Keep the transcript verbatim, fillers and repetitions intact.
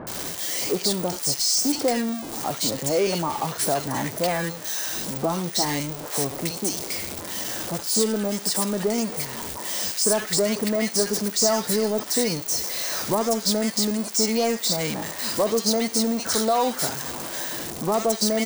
is omdat we stiekem, als je het helemaal afstelt naar een kern, bang zijn voor kritiek. Wat zullen mensen van me denken? Straks denken mensen dat ik mezelf heel wat vind. Wat als mensen me niet serieus nemen? Wat als mensen me niet geloven? Wat als mensen